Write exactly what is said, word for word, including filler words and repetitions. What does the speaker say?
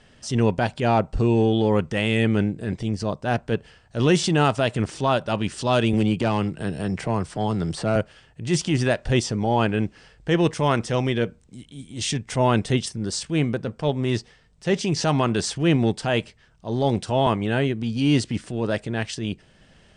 into a backyard pool or a dam and, and things like that. But at least you know if they can float, they'll be floating when you go and, and, and try and find them. So it just gives you that peace of mind. And people try and tell me to you should try and teach them to swim, but the problem is teaching someone to swim will take a long time. You know, it'll be years before they can actually